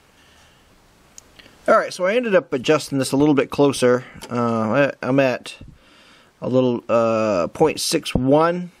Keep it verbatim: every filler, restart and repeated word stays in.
Alright, so I ended up adjusting this a little bit closer. Uh, I'm at a little uh, zero point six one